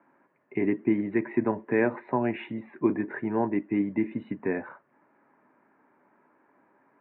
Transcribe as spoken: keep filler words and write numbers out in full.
Et les pays excédentaires s'enrichissent au détriment des pays déficitaires.